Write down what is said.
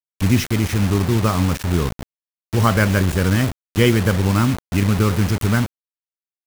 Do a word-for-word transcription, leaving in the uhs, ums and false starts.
gidiş gelişin durduğu da anlaşılıyordu. Bu haberler üzerine Geyve'de bulunan yirmi dördüncü Tümen